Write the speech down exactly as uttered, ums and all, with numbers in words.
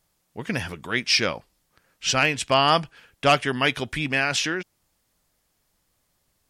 We're going to have a great show. Science Bob, Doctor Michael P. Masters,